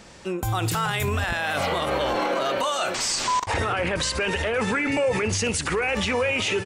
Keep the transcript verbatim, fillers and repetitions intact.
On time as well, uh, books. I have spent every moment since graduation